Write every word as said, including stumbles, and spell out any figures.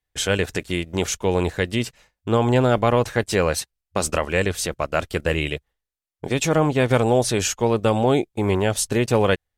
Решали в такие дни в школу не ходить, но мне наоборот хотелось. Поздравляли, все подарки дарили. Вечером я вернулся из школы домой, и меня встретил родитель.